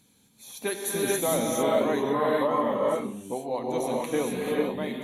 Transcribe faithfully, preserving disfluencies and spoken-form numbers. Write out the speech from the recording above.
Sticks and stones are great, but what doesn't kill, kill me.